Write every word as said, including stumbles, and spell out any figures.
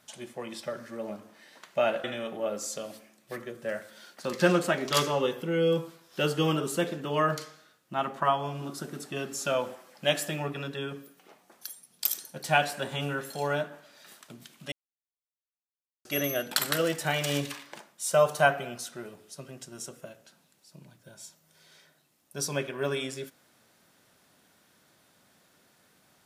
before you start drilling. But I knew it was, so we're good there. So the pin looks like it goes all the way through. Does go into the second door. Not a problem. Looks like it's good. So next thing we're going to do, attach the hanger for it. The getting a really tiny self-tapping screw, something to this effect, something like this. This will make it really easy.